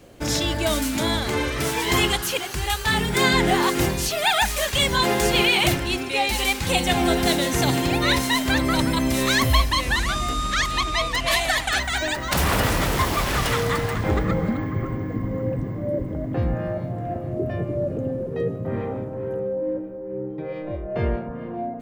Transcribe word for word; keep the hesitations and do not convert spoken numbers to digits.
지겨운마 네가 치는 그런 말은 알아. 그게 뭔지 인별그램 계정 넣었다면서.